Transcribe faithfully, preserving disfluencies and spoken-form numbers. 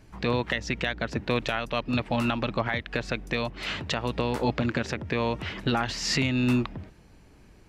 तो कैसे क्या कर सकते हो। चाहो तो अपने फ़ोन नंबर को हाइड कर सकते हो, चाहो तो ओपन कर सकते हो। Last scene